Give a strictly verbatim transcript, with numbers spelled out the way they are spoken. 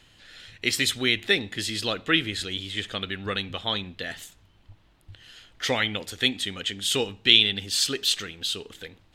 it's this weird thing, because he's like, previously, he's just kind of been running behind death, trying not to think too much, and sort of being in his slipstream sort of thing.